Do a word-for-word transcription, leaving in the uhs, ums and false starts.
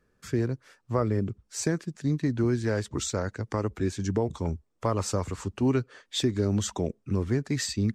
feira, valendo cento e trinta e dois reais por saca para o preço de balcão. Para a safra futura, chegamos com noventa e cinco